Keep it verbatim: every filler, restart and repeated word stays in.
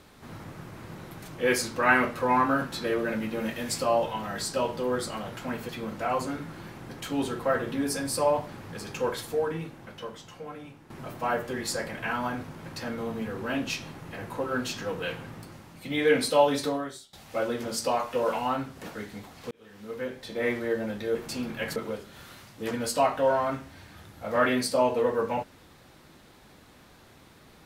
Hey, this is Brian with ProArmor. Today we're going to be doing an install on our stealth doors on a twenty fifty one thousand. The tools required to do this install is a Torx forty, a Torx twenty, a five thirty-second Allen, a ten millimeter wrench, and a quarter inch drill bit. You can either install these doors by leaving the stock door on, or you can completely remove it. Today we are going to do a team expert with leaving the stock door on. I've already installed the rubber bump